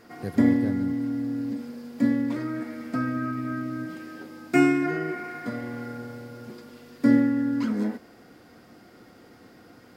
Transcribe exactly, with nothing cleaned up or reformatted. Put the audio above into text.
Definitivamente.